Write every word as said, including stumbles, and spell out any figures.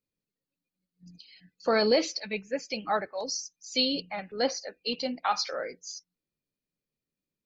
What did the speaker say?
For a list of existing articles, see and List of Aten asteroids.